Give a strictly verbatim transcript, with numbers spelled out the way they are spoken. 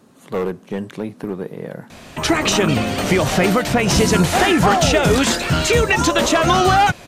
floated gently through the air. Traction for your favorite faces and favorite shows. Tune into the channel where